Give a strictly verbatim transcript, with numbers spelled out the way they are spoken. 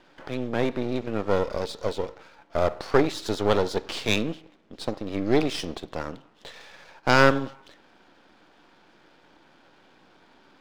maybe even of a, as, as a, a priest as well as a king. It's something he really shouldn't have done. Um,